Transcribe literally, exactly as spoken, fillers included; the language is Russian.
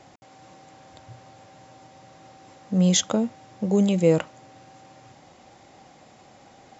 мишка гунивер